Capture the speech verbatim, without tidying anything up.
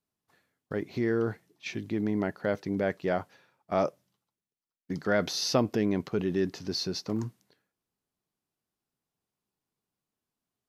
right here. It should give me my crafting back. Yeah. Uh, grab something and put it into the system.